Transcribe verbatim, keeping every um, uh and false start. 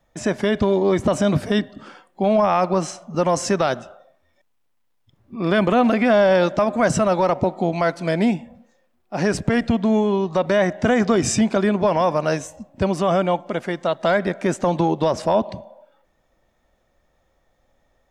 ser feito ou está sendo feito com as águas da nossa cidade. Lembrando que eu estava conversando agora há pouco com o Marcos Menin a respeito do, da B R trezentos e vinte e cinco ali no Boa Nova. Nós temos uma reunião com o prefeito à tarde, a questão do, do asfalto.